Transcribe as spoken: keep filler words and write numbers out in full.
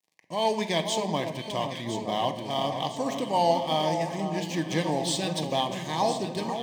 Oh, we got so much to talk to you about. Uh, first of all, uh, just your general sense about how the Democrats